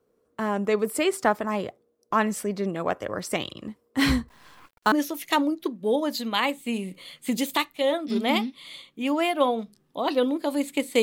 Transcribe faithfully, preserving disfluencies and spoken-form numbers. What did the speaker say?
um, they would say stuff and I honestly didn't know what they were saying. Começou a ficar muito boa demais, se, se destacando, uhum. né? E o Heron, olha, eu nunca vou esquecer